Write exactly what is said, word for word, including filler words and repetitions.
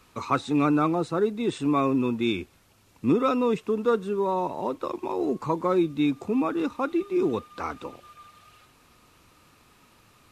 橋が流されてしまうので、村の人たちは頭を抱えて困り果てておったと。